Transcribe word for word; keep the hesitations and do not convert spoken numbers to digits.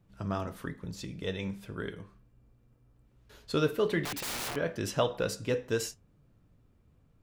amount of frequency getting through. So the filter detail project has helped us get this